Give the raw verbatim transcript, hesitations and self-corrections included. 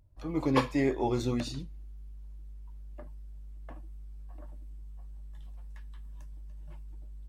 Je peux me connecter au réseau ici.